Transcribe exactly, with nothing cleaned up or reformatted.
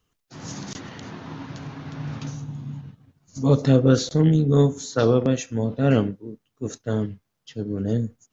با تبسمی گفت: سببش مادرم بود. گفتم: چگونه؟